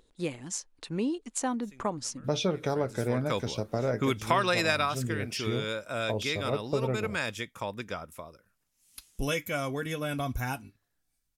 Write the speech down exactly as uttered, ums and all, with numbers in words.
Yes, to me it sounded promising. Va cercar la Carena que separa who would parlay that Oscar into a, a gig on a little bit of magic called The Godfather. Blake, uh, where do you land on Patton?